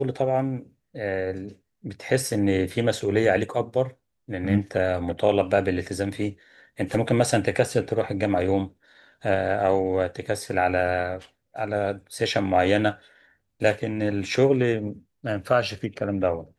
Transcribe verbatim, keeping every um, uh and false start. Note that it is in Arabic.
كل طبعا آه، بتحس ان في مسؤولية عليك اكبر، لان مم. انت مطالب بقى بالالتزام فيه. انت ممكن مثلا تكسل تروح الجامعة يوم، آه، او تكسل على على سيشن معينة، لكن الشغل ما ينفعش فيه الكلام دوت.